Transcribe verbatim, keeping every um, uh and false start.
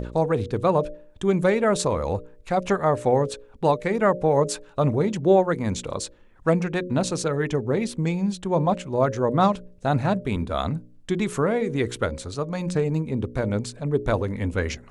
already developed to invade our soil, capture our forts, blockade our ports, and wage war against us, rendered it necessary to raise means to a much larger amount than had been done to defray the expenses of maintaining independence and repelling invasion.